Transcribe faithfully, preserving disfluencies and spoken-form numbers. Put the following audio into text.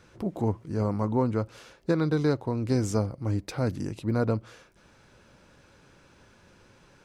Puko ya magonjwa yanaendelea kuongeza mahitaji ya kibinadamu